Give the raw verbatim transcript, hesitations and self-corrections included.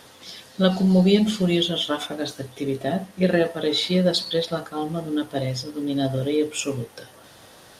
La commovien furioses ràfegues d'activitat i reapareixia després la calma d'una peresa dominadora i absoluta.